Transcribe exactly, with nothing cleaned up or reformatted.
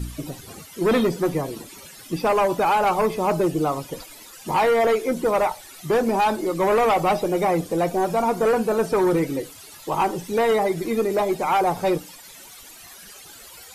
ولي اسمه جاري إن شاء الله تعالى هوش هذا يدلنا بس معايا لي أنت ورا بمهان يقول الله باش نجاهز لكن هذا هذا لن دلسه ورجلي وعن إسلامه بإذن الله تعالى خير